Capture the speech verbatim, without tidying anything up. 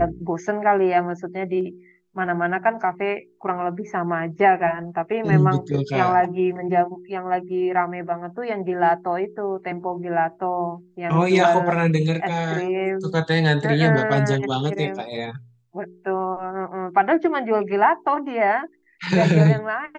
bosen kali ya, maksudnya di mana-mana kan kafe kurang lebih sama aja kan. Tapi Hmm, memang betul yang Kak. lagi menjamu, yang lagi rame banget tuh yang gelato itu, Tempo Gelato, yang Oh iya, aku jual pernah dengar es Kak. Itu krim. katanya ngantrinya Heeh, nggak panjang es banget ya krim. Kak ya. Betul. heeh. Padahal cuma jual gelato dia, nggak jual yang lain.